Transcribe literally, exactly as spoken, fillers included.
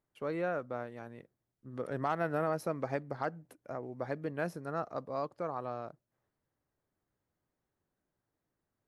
شويه ب... يعني ب... معنى ان انا مثلا بحب حد او بحب الناس ان انا ابقى اكتر على